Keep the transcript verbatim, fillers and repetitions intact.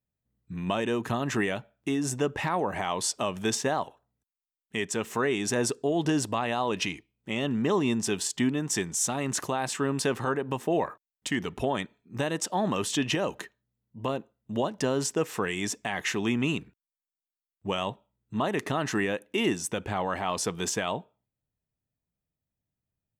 Mitochondria is the powerhouse of the cell. It's a phrase as old as biology, and millions of students in science classrooms have heard it before, to the point that it's almost a joke. But what does the phrase actually mean? Well, mitochondria is the powerhouse of the cell.